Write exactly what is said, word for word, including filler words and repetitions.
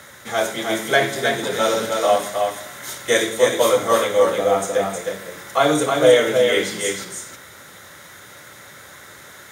has been reflected in the development of, of Gaelic football and hurling over the last decade. I was a player in the eighties.